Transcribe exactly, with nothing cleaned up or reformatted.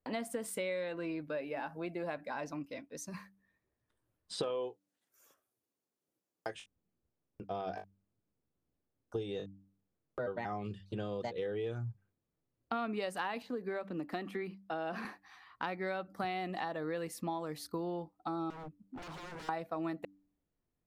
Not necessarily, but yeah, we do have guys on campus. So, actually, uh, around, you know, the area? Um, yes, I actually grew up in the country. Uh, I grew up playing at a really smaller school. Um, my whole life I went there